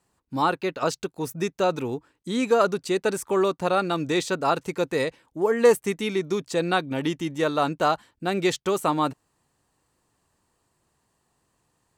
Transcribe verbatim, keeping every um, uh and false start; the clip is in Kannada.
ಮಾರ್ಕೆಟ್ ಅಷ್ಟ್ ಕುಸ್ದಿತ್ತಾದ್ರೂ ಈಗ ಅದು ಚೇತರಿಸ್ಕೊಳೋ ಥರ ನಮ್ ದೇಶದ್ ಆರ್ಥಿಕತೆ ಒಳ್ಳೆ ಸ್ಥಿತಿಲಿದ್ದು ಚೆನ್ನಾಗ್ ನಡೀತಿದ್ಯಲ್ಲ ಅಂತ ನಂಗೆಷ್ಟೋ ಸಮಾಧಾನ.